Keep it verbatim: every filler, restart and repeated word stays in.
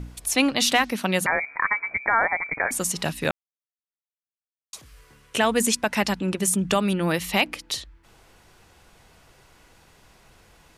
zwingend eine Stärke von dir sein. Was ist dich dafür? Ich glaube, Sichtbarkeit hat einen gewissen Dominoeffekt.